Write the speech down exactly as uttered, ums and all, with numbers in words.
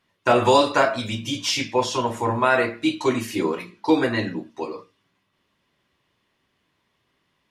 Talvolta i viticci possono formare piccoli fiori, come nel luppolo.